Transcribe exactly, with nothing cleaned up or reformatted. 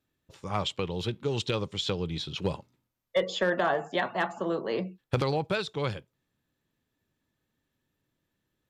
hospitals, it goes to other facilities as well. It sure does. Yep, absolutely. Heather Lopez, go ahead.